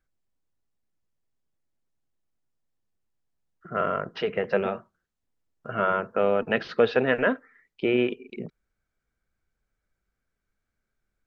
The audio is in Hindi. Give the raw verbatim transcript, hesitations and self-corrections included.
हाँ ठीक है चलो। हाँ तो नेक्स्ट क्वेश्चन है ना कि